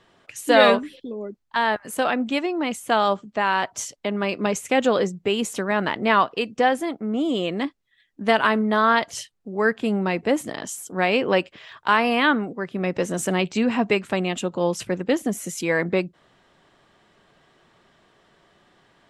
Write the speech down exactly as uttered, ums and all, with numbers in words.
So, yes, Lord. Um, so I'm giving myself that, and my, my schedule is based around that. Now, it doesn't mean that I'm not working my business, right? Like I am working my business, and I do have big financial goals for the business this year, and big